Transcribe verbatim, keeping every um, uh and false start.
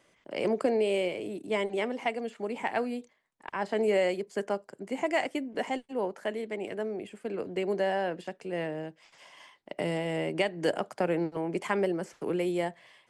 ممكن ي- يعني يعمل حاجة مش مريحة قوي عشان ي- يبسطك. دي حاجة أكيد حلوة وتخلي البني آدم يشوف اللي قدامه ده بشكل آه، جد أكتر، إنه بيتحمل مسؤولية.